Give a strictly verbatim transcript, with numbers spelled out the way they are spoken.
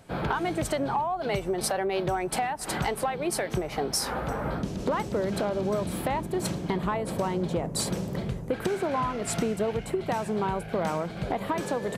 I'm interested in all the measurements that are made during test and flight research missions. Blackbirds are the world's fastest and highest flying jets. They cruise along at speeds over two thousand miles per hour at heights over